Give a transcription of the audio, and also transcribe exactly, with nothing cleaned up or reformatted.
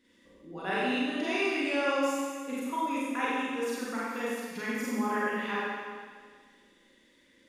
What I eat in a day videos. It's always, I eat this for breakfast, drink some water, and have